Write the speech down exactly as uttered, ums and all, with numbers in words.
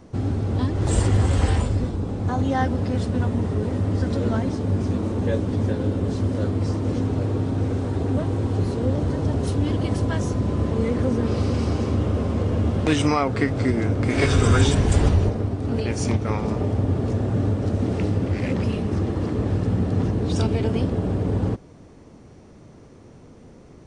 Hã? Ali a água, queres beber alguma coisa? Está tudo bem? Sim. Quero ficar a escutar isso. Estou a tentar perceber o que é que se passa. É razão. Diz-me lá o que é que, que, que queres que eu veja? Ali. É assim tão... O quê? Estão a ver ali?